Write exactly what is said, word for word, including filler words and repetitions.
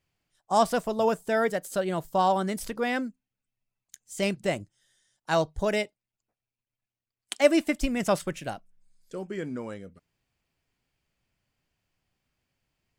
Also for lower thirds, that's, you know, follow on Instagram. Same thing. I will put it every fifteen minutes. I'll switch it up. Don't be annoying about it.